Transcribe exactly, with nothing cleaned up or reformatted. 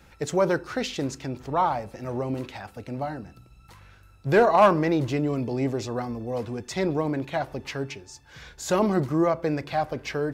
It's whether Christians can thrive in a Roman Catholic environment. There are many genuine believers around the world who attend Roman Catholic churches. Some who grew up in the Catholic Church